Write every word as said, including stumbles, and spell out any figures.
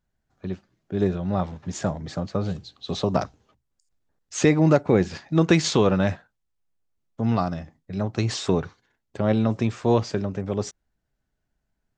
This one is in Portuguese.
Ele, beleza, vamos lá, missão, missão dos Estados Unidos. Sou soldado. Segunda coisa, não tem soro, né? Vamos lá, né? Ele não tem soro. Então ele não tem força, ele não tem velocidade.